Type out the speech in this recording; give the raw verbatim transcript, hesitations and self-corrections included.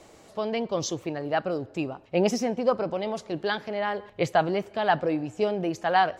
Responden con su finalidad productiva. En ese sentido, proponemos que el Plan General establezca la prohibición de instalar